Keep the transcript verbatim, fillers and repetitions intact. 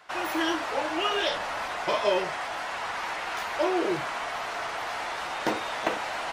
With him or with it? Uh-oh. Oh.